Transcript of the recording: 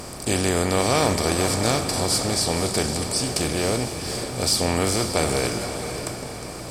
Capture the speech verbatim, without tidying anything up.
Eleonora Andreïevna transmet son hôtel-boutique Eleon à son neveu Pavel.